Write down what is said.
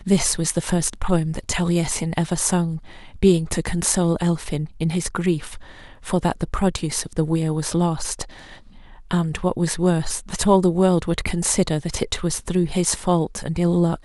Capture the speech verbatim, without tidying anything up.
This was the first poem that Taliesin ever sung, being to console Elphin in his grief, for that the produce of the weir was lost, and, what was worse, that all the world would consider that it was through his fault and ill luck